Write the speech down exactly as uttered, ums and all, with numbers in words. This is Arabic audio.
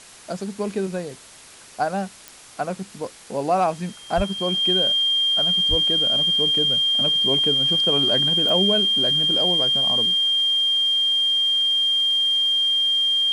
انا كنت بقول كده زيك. انا انا كنت ب... والله العظيم انا كنت بقول كده انا كنت بقول كده انا كنت بقول كده انا كنت بقول كده انا شفت الاجنبي الاول الاجنبي الاول بعد كده العربي.